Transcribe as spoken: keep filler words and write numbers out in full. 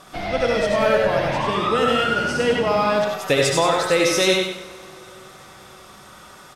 Look at those firefighters. Stay winning, stay alive. Stay smart, stay safe.